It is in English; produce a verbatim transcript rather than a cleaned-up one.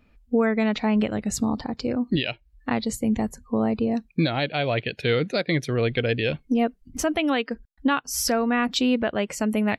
we're going to try and get like a small tattoo. Yeah. I just think that's a cool idea. No, I, I like it too. It's, I think it's a really good idea. Yep. Something like not so matchy, but like something that